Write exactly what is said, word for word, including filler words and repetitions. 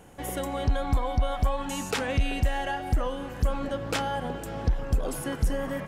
So when I'm over, only pray that I flow from the bottom closer to the